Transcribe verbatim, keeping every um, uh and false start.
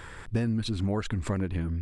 Then Missus Morse confronted him.